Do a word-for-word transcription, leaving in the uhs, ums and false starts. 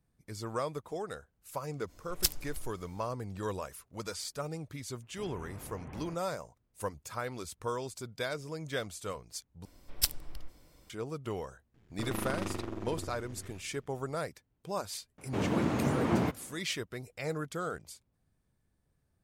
is around the corner. Find the perfect gift for the mom in your life with a stunning piece of jewelry from Blue Nile. From timeless pearls to dazzling gemstones, she'll adore. Need it fast? Most items can ship overnight. Plus, enjoy guaranteed free shipping and returns.